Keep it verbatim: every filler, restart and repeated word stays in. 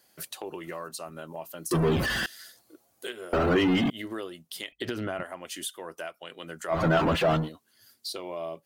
total yards on them offensively. Uh, you really can't. It doesn't matter how much you score at that point when they're dropping that much on you. So uh,